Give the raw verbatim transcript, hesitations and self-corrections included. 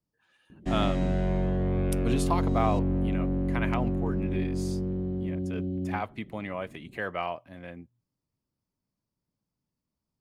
Um, but just talk about, you know, kind of how important it is, you know, to, to have people in your life that you care about, and then